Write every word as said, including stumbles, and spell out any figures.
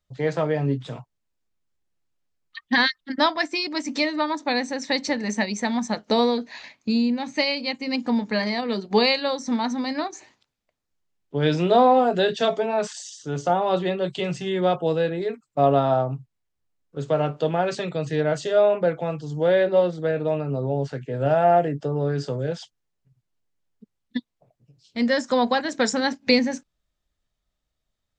Que eso habían dicho. Ah, no, pues sí, pues si quieres vamos para esas fechas, les avisamos a todos y no sé, ya tienen como planeado los vuelos o más o menos. Pues no, de hecho apenas estábamos viendo quién sí iba a poder ir para, pues para tomar eso en consideración, ver cuántos vuelos, ver dónde nos vamos a quedar y todo eso, ¿ves? Entonces, ¿como cuántas personas piensas?